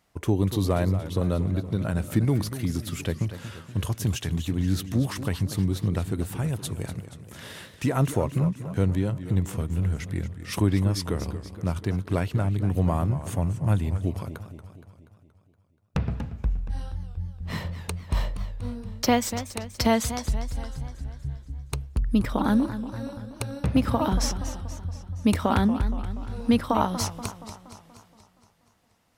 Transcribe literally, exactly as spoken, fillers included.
Autorin zu sein, sondern mitten in einer Findungskrise zu stecken und trotzdem ständig über dieses Buch sprechen zu müssen und dafür gefeiert zu werden? Die Antworten hören wir in dem folgenden Hörspiel. Schrödingers Girl, nach dem gleichnamigen Roman von Marlene Horak. Test, Test. Mikro an, Mikro aus. Mikro an, Mikro aus.